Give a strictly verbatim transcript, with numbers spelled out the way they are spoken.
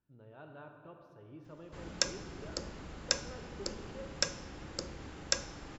नया लैपटॉप सही समय पर खरीद लिया।